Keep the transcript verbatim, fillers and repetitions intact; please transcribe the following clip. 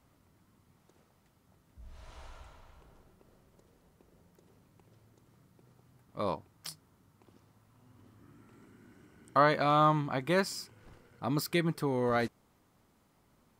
Oh. Alright, um, I guess I'm gonna skip into a right.